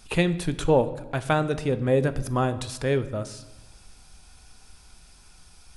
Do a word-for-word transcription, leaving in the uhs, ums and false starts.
came to talk, I found that he had made up his mind to stay with us.